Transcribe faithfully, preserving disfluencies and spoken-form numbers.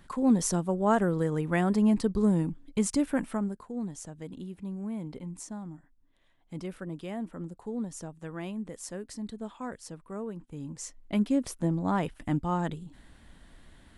Coolness of a water lily rounding into bloom is different from the coolness of an evening wind in summer, and different again from the coolness of the rain that soaks into the hearts of growing things and gives them life and body.